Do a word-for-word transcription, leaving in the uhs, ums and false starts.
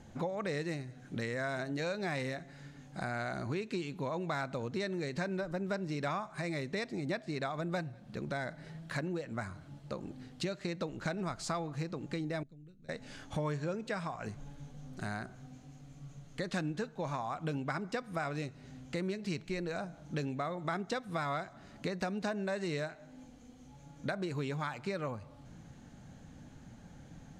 Cỗ để gì? Để nhớ ngày à, húy kỵ của ông bà tổ tiên, người thân vân vân gì đó, hay ngày Tết, ngày nhất gì đó vân vân. Chúng ta khấn nguyện vào, tụng trước khi tụng khấn hoặc sau khi tụng kinh đem công đức đấy hồi hướng cho họ gì? À, cái thần thức của họ đừng bám chấp vào gì cái miếng thịt kia nữa, đừng bám chấp vào á, cái tấm thân đó gì á, đã bị hủy hoại kia rồi.